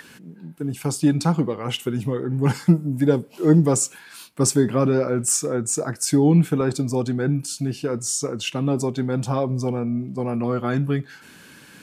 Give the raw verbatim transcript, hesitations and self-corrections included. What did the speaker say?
bin ich fast jeden Tag überrascht, wenn ich mal irgendwo wieder irgendwas, was wir gerade als, als Aktion vielleicht im Sortiment nicht als, als Standardsortiment haben, sondern, sondern neu reinbringen.